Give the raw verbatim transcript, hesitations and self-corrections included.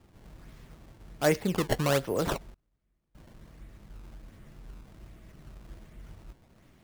I think it's marvelous.